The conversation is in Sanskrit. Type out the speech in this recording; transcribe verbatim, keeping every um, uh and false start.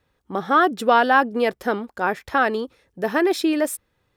महाज्वालाग्न्यर्थं काष्ठानि, दहनशीलस्